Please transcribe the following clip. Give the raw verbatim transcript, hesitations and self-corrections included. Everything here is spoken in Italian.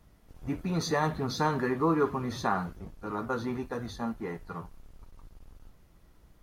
Dipinse anche un San Gregorio con i santi per la basilica di San Pietro.